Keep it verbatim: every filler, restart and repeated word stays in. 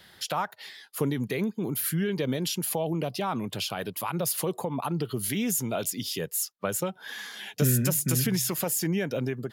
stark von dem Denken und Fühlen der Menschen vor hundert Jahren unterscheidet. Waren das vollkommen andere Wesen als ich jetzt, weißt du? Das, mhm. das, das finde ich so faszinierend an dem Begriff.